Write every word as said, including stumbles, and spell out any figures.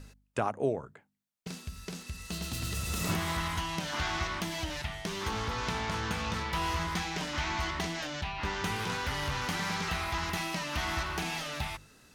dot org.